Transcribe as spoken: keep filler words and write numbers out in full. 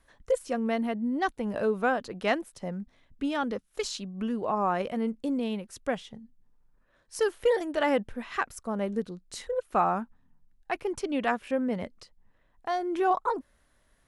This young man had nothing overt against him, beyond a fishy blue eye and an inane expression. So, feeling that I had perhaps gone a little too far, I continued after a minute, "And your uncle